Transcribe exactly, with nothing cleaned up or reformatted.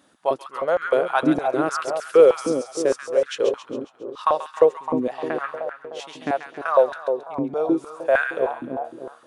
But remember, I didn't ask it first, said Rachel, half dropping the ham she had held in both her own.